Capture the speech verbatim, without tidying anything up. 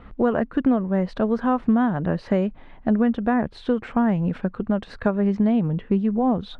Well, I could not rest. I was half mad, I say, and went about, still trying if I could not discover his name and who he was.